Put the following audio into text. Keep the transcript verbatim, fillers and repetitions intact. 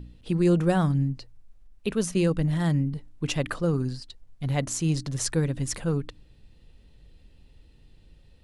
He wheeled round. It was the open hand, which had closed and had seized the skirt of his coat.